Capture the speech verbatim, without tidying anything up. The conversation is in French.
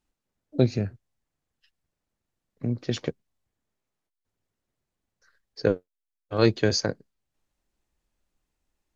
Ok. Ok, je... C'est vrai que ça,